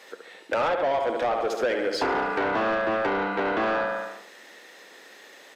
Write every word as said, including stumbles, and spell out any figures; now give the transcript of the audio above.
Now, I've often taught this thing, this